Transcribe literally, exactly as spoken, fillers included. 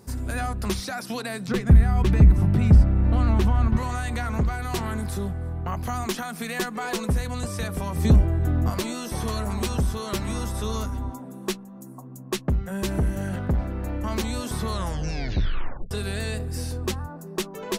Let out them shots with that Drake, then they all begging for peace. When I'm vulnerable, I ain't got nobody I'm running to. My problem, trying to feed everybody on the table except for a few. I'm used to it, I'm used to it, I'm used to it. Yeah, I'm used to it, I'm used to this.